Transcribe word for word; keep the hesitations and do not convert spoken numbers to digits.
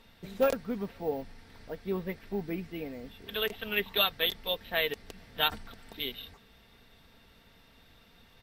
It's so good before. Like, he was like full beef D N A and shit. Listen to this guy beatbox hated that fish.